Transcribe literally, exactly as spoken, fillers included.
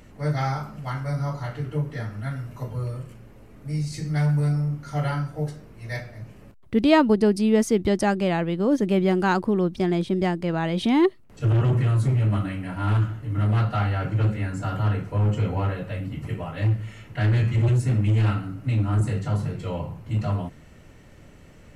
với cả bản mườngเขาขาtrực trục điểm nên có bờมีชื่อนางเมืองคารังโคกอีเล็กဒုတိယဗိုလ်ချုပ်ကြီးရွက်စစ်ပြောကြားခဲ့တာတွေကိုစကားပြန်ကအခုလိုပြန်လည်ရှင်းပြခဲ့ပါတယ်ရှင်ကျွန်တော်တို့ပြည်တော်စုမြန်မာနိုင်ငံဟာအင်မတန်တာယာပြီးတော့ပြန်စားထားတဲ့ပေါ်ကျွယ်ဝတဲ့အတိုင်းကြီးဖြစ်ပါတယ်ဒါပေမဲ့ပြည်တွင်းစစ်မီးရနှစ်၅၀ ၆၀ကျော်ပြီးတောင်း